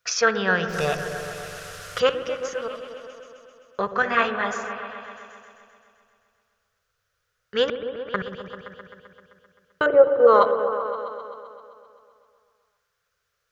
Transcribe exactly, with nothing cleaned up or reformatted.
ク書において献血を行います。みんな協力を